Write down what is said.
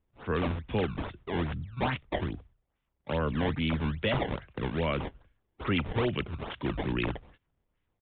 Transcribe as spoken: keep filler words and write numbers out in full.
for a lot of pubs is back to, or maybe even better than it was pre-COVID when it's good to read.